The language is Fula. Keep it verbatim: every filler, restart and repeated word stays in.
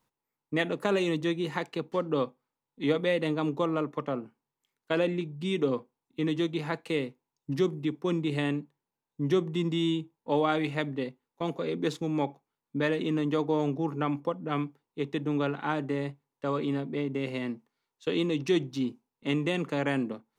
neɗɗo kala ina jogii hakke poɗɗo yoɓeede ngam gollal potal. kala liggiiɗo ina jogii hakke jobdi pondi heen, jobdi ndi o waawi heɓde konko e ɓesgu makko mbele ina jogoo ngurdam poɗɗam e teddungal aade tawa ina ɓeyde heen. so ina jojji e nden ka rendo